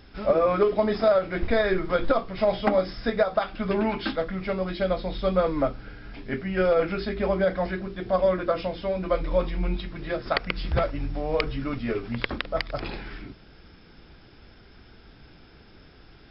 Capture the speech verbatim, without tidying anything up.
Euh, L'autre message de Kev, top chanson Sega Back to the Roots, la culture mauricienne à son summum. Et puis euh, je sais qu'il revient quand j'écoute les paroles de ta chanson, de man grand du monde qui peut dire sa pichika in boa di lo di Elvis.